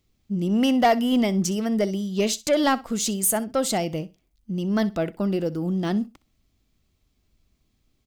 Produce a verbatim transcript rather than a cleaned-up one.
ನಿಮ್ಮಿಂದಾಗಿ ನನ್ ಜೀವನ್ದಲ್ಲಿ ಎಷ್ಟೆಲ್ಲ ಖುಷಿ, ಸಂತೋಷ ಇದೆ. ನಿಮ್ಮನ್ ಪಡ್ಕೊಂಡಿರೋದು ನನ್